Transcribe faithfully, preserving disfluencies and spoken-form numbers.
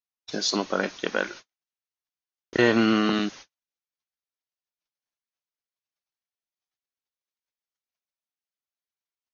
che sono parecchie belle. Ehm...